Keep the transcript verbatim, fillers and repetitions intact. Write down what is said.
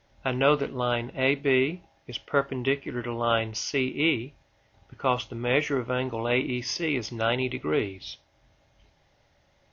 I know that line A B is perpendicular to line C E because the measure of angle A E C is ninety degrees.